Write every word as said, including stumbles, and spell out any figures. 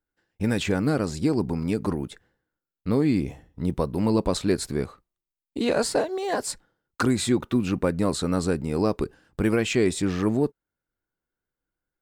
Иначе она разъела бы мне грудь. Ну и не подумал о последствиях. «Я самец!» Крысюк тут же поднялся на задние лапы, превращаясь из животного